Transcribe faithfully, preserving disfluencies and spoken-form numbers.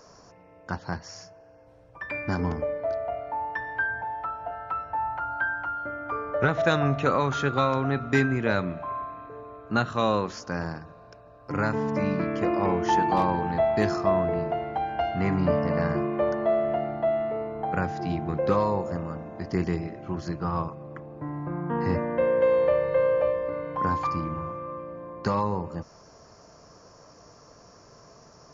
قفس نماند. رفتم که عاشقانه بمیرم، نخواستند. رفتی که عاشقانه بخوانی، نمی‌هلند. رفتیم و داغمان به دل روزگار، هه رفتیم و داغمان